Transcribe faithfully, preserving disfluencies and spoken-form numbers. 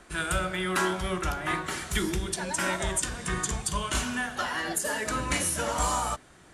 เธอไม่รู้เมื่อไรดูฉันเทให้เธอถึงทุ่มทนนะแต่เธอก็ไม่สน